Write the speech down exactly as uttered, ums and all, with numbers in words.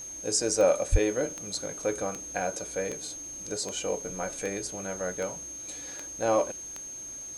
This is a, a favorite. I'm just going to click on Add to Faves. This will show up in my faves whenever I go. Now,